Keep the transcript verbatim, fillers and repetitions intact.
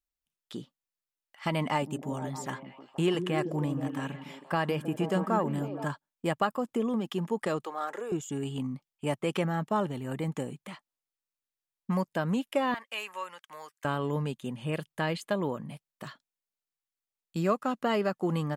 Hänen äitipuolensa, ilkeä kuningatar, kadehti tytön kauneutta ja pakotti Lumikin pukeutumaan ryysyihin ja tekemään palvelijoiden töitä. Mutta mikään ei voinut muuttaa Lumikin herttaista luonnetta. Joka päivä kuningatar